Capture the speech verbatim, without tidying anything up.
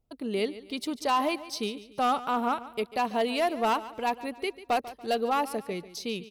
लेल किछु चाहैत छी तँ अहाँ एकटा हरियर वा प्राकृतिक पथ लगबा सकैत छी।